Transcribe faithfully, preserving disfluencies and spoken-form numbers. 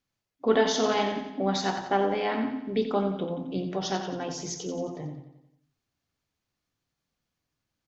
Gurasoen WhatsApp taldean bi kontu inposatu nahi zizkiguten.